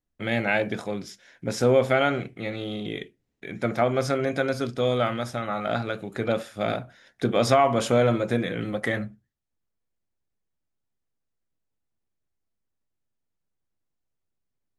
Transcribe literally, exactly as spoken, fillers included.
مان عادي خالص. بس هو فعلا يعني انت متعود مثلا ان انت نازل طالع مثلا على اهلك وكده، فبتبقى صعبة شوية لما تنقل المكان.